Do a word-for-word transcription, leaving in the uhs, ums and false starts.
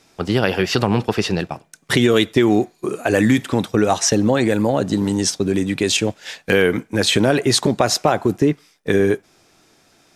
dire, et réussir dans le monde professionnel. Pardon. Priorité au, à la lutte contre le harcèlement également, a dit le ministre de l'Éducation euh, nationale. Est-ce qu'on ne passe pas à côté euh,